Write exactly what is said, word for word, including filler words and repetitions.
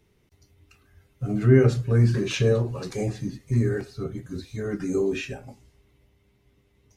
Andreas placed a shell against his ear so he could hear the ocean.